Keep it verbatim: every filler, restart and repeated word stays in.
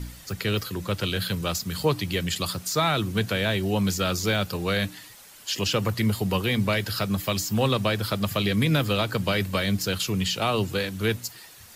סכרת חלוקת הלחם והסמיכות, הגיע משלחת צה"ל, באמת היה אירוע מזעזע, אתה רואה שלושה בתים מחוברים, בית אחד נפל שמאלה, בית אחד נפל ימינה, ורק הבית באמצע איכשהו נשאר, ובאמת